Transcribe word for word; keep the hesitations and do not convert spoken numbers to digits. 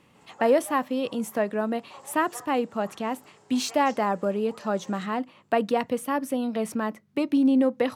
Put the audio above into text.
و یا صفحه اینستاگرام سبز پری پادکست بیشتر درباره تاج محل و گپ سبز این قسمت ببینین و بخونین.